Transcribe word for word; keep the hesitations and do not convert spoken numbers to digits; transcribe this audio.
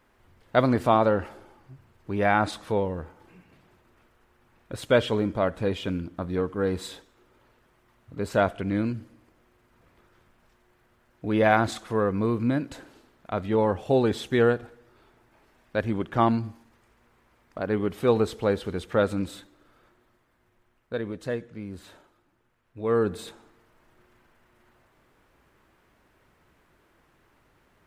Heavenly Father, we ask for a special impartation of your grace this afternoon. We ask for a movement of your Holy Spirit, that he would come, that he would fill this place with his presence, that he would take these words